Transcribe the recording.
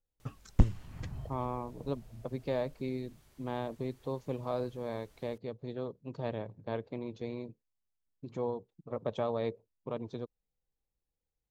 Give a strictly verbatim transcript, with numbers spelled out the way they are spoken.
हाँ मतलब अभी क्या है कि मैं अभी तो फिलहाल जो है क्या है कि अभी जो घर है घर के नीचे ही जो बचा हुआ है एक पूरा नीचे जो